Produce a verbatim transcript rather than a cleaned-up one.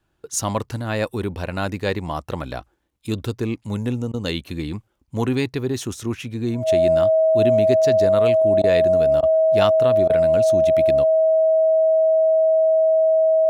സമർത്ഥനായ ഒരു ഭരണാധികാരി മാത്രമല്ല, യുദ്ധത്തിൽ മുന്നിൽനിന്ന് നയിക്കുകയും മുറിവേറ്റവരെ ശുശ്രൂഷിക്കുകയും ചെയ്യുന്ന ഒരു മികച്ച ജനറൽ കൂടിയായിരുന്നുവെന്ന് യാത്രാവിവരണങ്ങൾ സൂചിപ്പിക്കുന്നു.